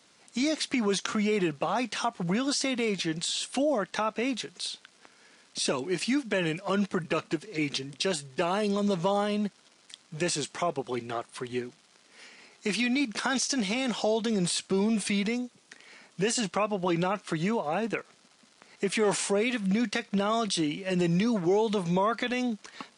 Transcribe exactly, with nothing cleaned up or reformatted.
E X P was created by top real estate agents for top agents. So if you've been an unproductive agent just dying on the vine, this is probably not for you. If you need constant hand-holding and spoon-feeding, this is probably not for you either. If you're afraid of new technology and the new world of marketing,